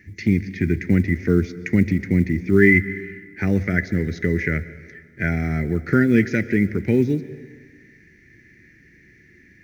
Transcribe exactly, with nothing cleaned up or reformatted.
eighteenth to the twenty-first, twenty twenty-three, Halifax, Nova Scotia. Uh, we're currently accepting proposals.